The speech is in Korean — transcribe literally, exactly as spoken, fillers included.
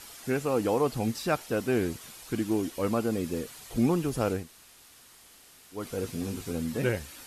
그래서 여러 정치학자들 그리고 얼마 전에 이제 공론조사를 오월 달에 공론조사를 했는데 네.